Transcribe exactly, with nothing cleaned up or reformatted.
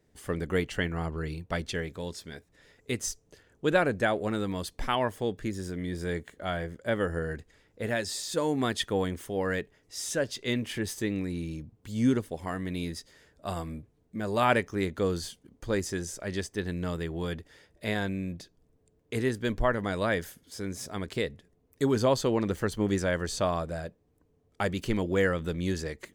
from The Great Train Robbery by Jerry Goldsmith. It's without a doubt one of the most powerful pieces of music I've ever heard. It has so much going for it, such interestingly beautiful harmonies. Um, melodically, it goes places I just didn't know they would. And it has been part of my life since I'm a kid. It was also one of the first movies I ever saw that I became aware of the music